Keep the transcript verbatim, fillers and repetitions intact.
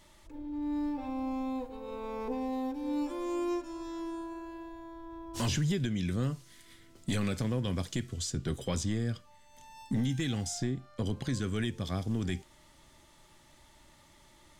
En juillet deux mille vingt, et en attendant d'embarquer pour cette croisière, une idée lancée, reprise de volée par Arnaud Descartes.